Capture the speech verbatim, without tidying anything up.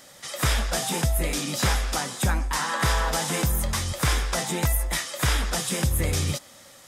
Budgetze, ich hab bald Drang, aber Jizz, Budgetz, Budgetze,